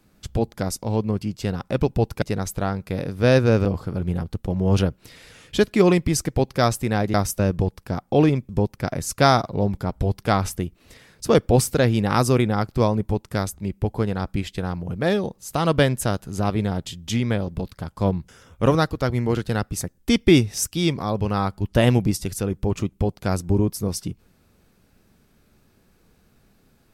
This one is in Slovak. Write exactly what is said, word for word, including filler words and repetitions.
podcast ohodnotíte na Apple Podcaste na stránke w w w bodka veľmi nám to pomôže. Všetky olympijské podcasty nájdete bodka olymp bodka es ká lomka podcasty. Svoje postrehy, názory na aktuálny podcast mi pokojne napíšte na môj mail stanobencat zavináč gmail bodka com. Rovnako tak mi môžete napísať tipy, s kým alebo na akú tému by ste chceli počuť podcast v budúcnosti.